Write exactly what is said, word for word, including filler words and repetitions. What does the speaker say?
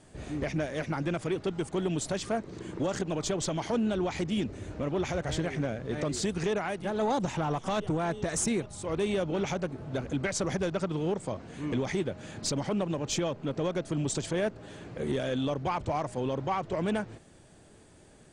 احنا احنا عندنا فريق طبي في كل مستشفى واخد نبطشيه وسمحوا لنا الوحيدين، وانا بقول لحضرتك عشان احنا تنسيق غير عادي. لا واضح العلاقات والتاثير. السعوديه بقول لحضرتك البعثه الوحيده اللي دخلت الغرفه الوحيده سمحوا لنا بنبطشيات نتواجد في المستشفيات، الاربعه بتوع عرفه والاربعه بتوع منى.